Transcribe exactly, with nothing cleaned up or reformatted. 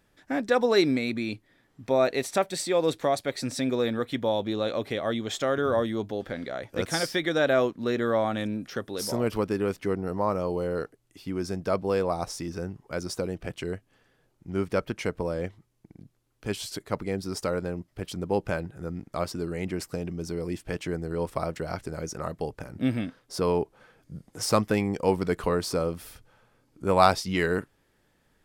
Eh, double A maybe, but it's tough to see all those prospects in single A and rookie ball be like, okay, are you a starter or are you a bullpen guy? They kind of figure that out later on in triple A ball. Similar to what they did with Jordan Romano, where he was in double A last season as a starting pitcher, moved up to triple A, pitched a couple games as a starter, then pitched in the bullpen. And then obviously the Rangers claimed him as a relief pitcher in the Rule five draft, and now he's in our bullpen. Mm-hmm. So something over the course of the last year